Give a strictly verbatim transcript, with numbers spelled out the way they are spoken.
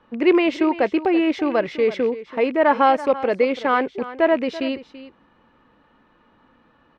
अग्रिमेषु कतिपयेषु वर्षेषु हैदरः स्वप्रदेशान् उत्तरदिशि